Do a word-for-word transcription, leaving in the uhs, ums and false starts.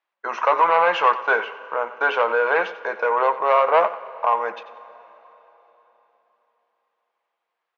Euskalduna nahi sortzez, frantzesa legez eta europearra ametsa.